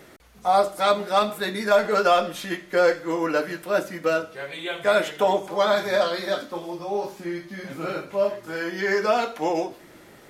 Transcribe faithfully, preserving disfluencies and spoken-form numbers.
Astram, grande féminin, godam, chic, go, la ville principale. Cache ton poing derrière ton dos si tu ne veux pas payer d'impôts.